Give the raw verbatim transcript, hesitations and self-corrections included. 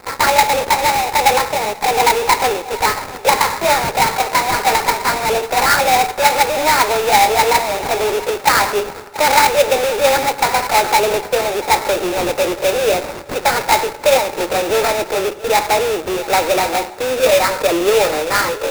Appaia per l'insegnamento della scienza e della vita politica. La passione che ha accompagnato la campagna elettorale è esplosa di nuovo ieri all'annuncio dei risultati. Con rabbia e delusione è stata accolta l'elezione di Sarkozy nelle periferie. Ci sono stati scontri tra i giovani polizi a Parigi, Place de la Bastille e anche a Lione, in Malta,